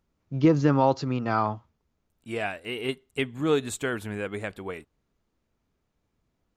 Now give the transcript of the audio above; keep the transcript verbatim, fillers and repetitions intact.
Give them all to me now. Yeah, it, it, it really disturbs me that we have to wait.